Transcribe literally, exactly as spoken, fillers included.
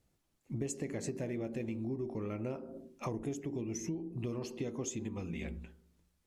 Beste kazetari baten inguruko lana aurkeztuko duzu Donostiako Zinemaldian.